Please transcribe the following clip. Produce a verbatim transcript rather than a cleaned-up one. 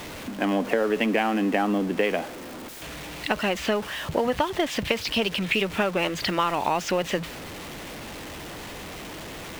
and we'll tear everything down and download the data. Okay, so, well, with all the sophisticated computer programs to model all sorts of